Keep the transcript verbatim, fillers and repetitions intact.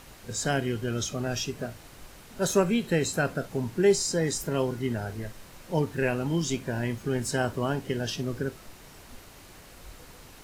Bersaglio della sua nascita, la sua vita è stata complessa e straordinaria. Oltre alla musica ha influenzato anche la scenografia.